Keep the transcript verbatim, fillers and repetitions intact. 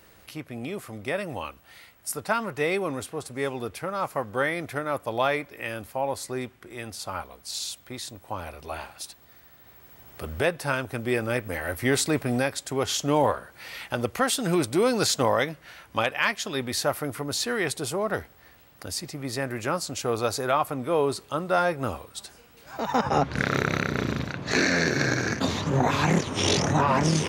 keeping you from getting one. It's the time of day when we're supposed to be able to turn off our brain, turn out the light, and fall asleep in silence. Peace and quiet at last. But bedtime can be a nightmare if you're sleeping next to a snorer. And the person who's doing the snoring might actually be suffering from a serious disorder. Now, C T V's Andrew Johnson shows us it often goes undiagnosed.